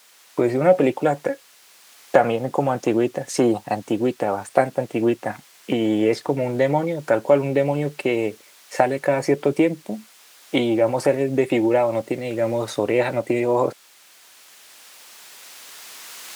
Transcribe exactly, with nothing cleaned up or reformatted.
Pues una película ta también como antigüita, sí, antigüita, bastante antigüita, y es como un demonio, tal cual un demonio que sale cada cierto tiempo y, digamos, él es desfigurado, no tiene, digamos, orejas, no tiene ojos.